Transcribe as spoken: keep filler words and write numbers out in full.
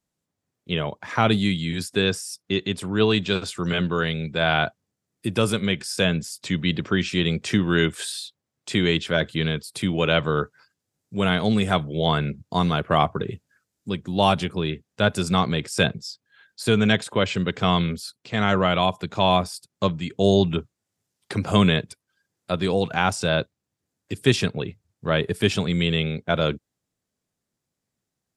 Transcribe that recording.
you know, how do you use this? It, it's really just remembering that it doesn't make sense to be depreciating two roofs, two H V A C units, two whatever, when I only have one on my property. Like, logically, that does not make sense. So the next question becomes, can I write off the cost of the old component of the old asset efficiently, right? Efficiently meaning at a